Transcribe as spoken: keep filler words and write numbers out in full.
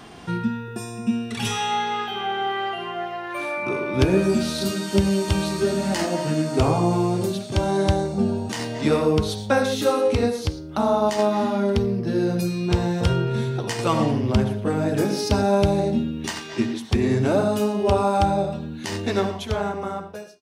There's some things that haven't gone as planned. Your special gifts are in demand. Look on life's brighter side. It's been a while, and I'll try my best.